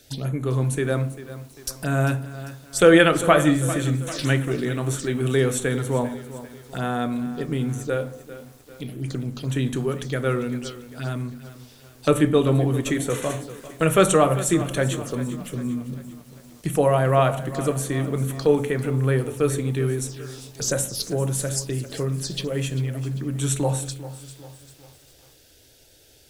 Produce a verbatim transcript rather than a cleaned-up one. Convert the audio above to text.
I can go home and see them. Uh, so yeah, no, it was quite an easy decision to make really, and obviously with Leo staying as well, um, it means that you know we can continue to work together and um, hopefully build on what we've achieved so far. When I first arrived, I could see the potential from from before I arrived, because obviously when the call came from Leo, the first thing you do is assess the squad, assess the current situation. You know, we we just lost